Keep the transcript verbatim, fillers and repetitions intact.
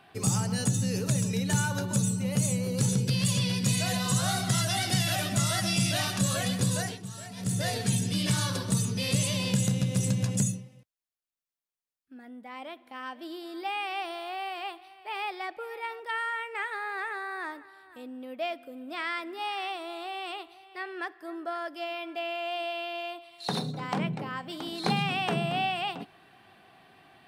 മന്ദാരക്കാവിലെ വേലപുരം കാണാൻ എന്നുടെ കുഞ്ഞാഞ്ഞേ നമ്മക്കും പോകേണ്ടേ. മന്ദാരക്കാവിലെ